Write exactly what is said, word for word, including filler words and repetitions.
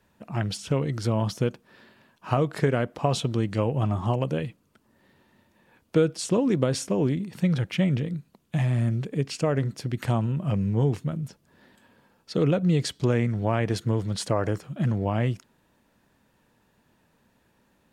I'm so exhausted. How could I possibly go on a holiday? But slowly by slowly, things are changing, and it's starting to become a movement. So let me explain why this movement started and why.